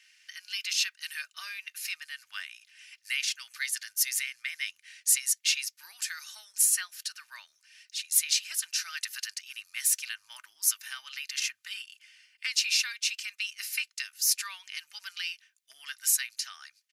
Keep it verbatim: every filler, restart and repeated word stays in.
in leadership in her own feminine way. National President Suzanne Manning says she's brought her whole self to the role. She says she hasn't tried to fit into any masculine models of how a leader should be, and she showed she can be effective, strong and womanly all at the same time.